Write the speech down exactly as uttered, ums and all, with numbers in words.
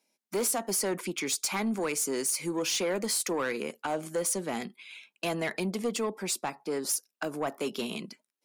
This episode features ten voices who will share the story of this event and their individual perspectives of what they gained.